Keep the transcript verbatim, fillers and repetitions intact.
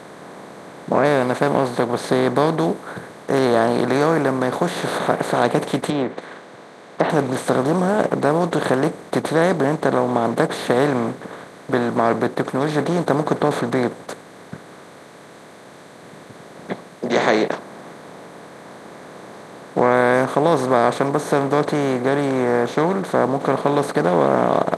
ما هي انا فاهم قصدك، بس برضه يعني ال إيه آي لما يخش في ح- في حاجات كتير احنا بنستخدمها، ده برضه يخليك تترعب ان انت لو ما عندكش علم بالمع- بالتكنولوجيا دي انت ممكن تقف في البيت. دي حقيقة. وخلاص بقى، عشان بس أنا دلوقتي جالي شغل، فممكن اخلص كده